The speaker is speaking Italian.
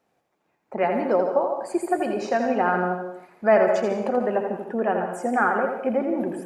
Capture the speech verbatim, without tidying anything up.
Tre anni dopo si stabilisce a Milano, vero centro della cultura nazionale e dell'industria